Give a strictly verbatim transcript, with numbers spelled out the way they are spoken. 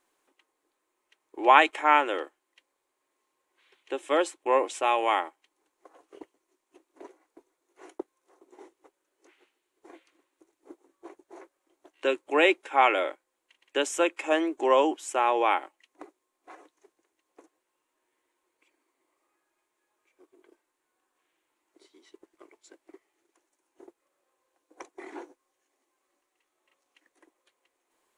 White color. The first word sour. The gray color. The second word sour.